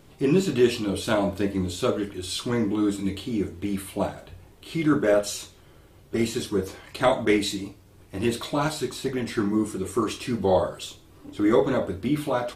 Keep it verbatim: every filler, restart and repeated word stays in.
In this edition of Sound Thinking, the subject is swing blues in the key of B flat. Keter Betts, bassist with Count Basie, and his classic signature move for the first two bars. So we open up with B flat